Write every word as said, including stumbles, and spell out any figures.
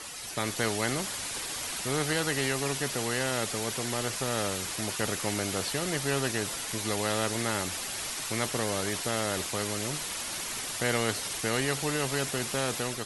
bastante bueno. Entonces fíjate que yo creo que te voy a te voy a tomar esa como que recomendación y fíjate que pues le voy a dar una una probadita al juego, ¿no? Pero este, oye Julio, fíjate, ahorita tengo que